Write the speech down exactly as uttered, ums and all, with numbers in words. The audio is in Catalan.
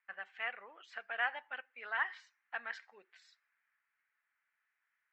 De ferro separada per pilars amb escuts.